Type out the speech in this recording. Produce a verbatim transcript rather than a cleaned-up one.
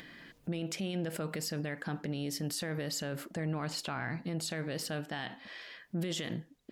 maintain the focus of their companies in service of their North Star, in service of that vision.